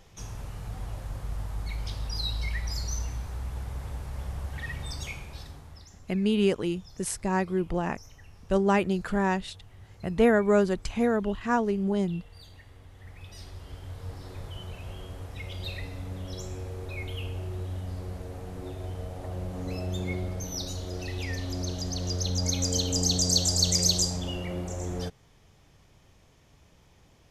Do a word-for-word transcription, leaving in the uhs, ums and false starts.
Immediately, the sky grew black, the lightning crashed, and there arose a terrible howling wind.